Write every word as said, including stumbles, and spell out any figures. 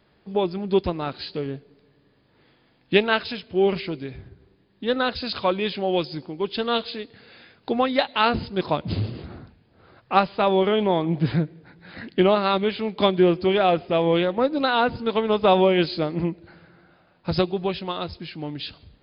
بازیمون دو تا نقش داره. یه نقشش پر شده، یه نقشش خالیه، شما بازی کن. گفت چه نقشی؟ گفت ما یه اسب میخوایم. اسب سواره ناند. اینا همهشون کاندیداتوری اسب سواری. ما یه دونه اسب میخوایم اینا سوارشن. حسن گفت باشه من اسب شما میشم.